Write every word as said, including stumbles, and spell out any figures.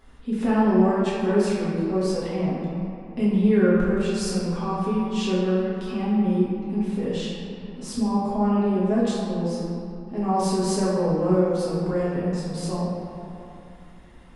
He found a large grocery close at hand, and here purchased some coffee, sugar, canned meat, and fish, a small quantity of vegetables, and also several loaves of bread and some salt.